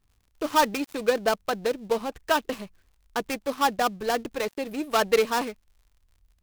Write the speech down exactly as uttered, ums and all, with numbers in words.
ਤੁਹਾਡੀ ਸ਼ੂਗਰ ਦਾ ਪੱਧਰ ਬਹੁਤ ਘੱਟ ਹੈ ਅਤੇ ਤੁਹਾਡਾ ਬਲੱਡ ਪ੍ਰੈਸ਼ਰ ਵੀ ਵੱਧ ਰਿਹਾ ਹੈ।